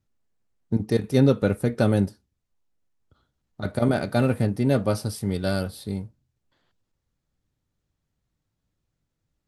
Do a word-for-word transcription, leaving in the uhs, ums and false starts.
Te entiendo perfectamente. Acá, me- acá en Argentina pasa similar, sí.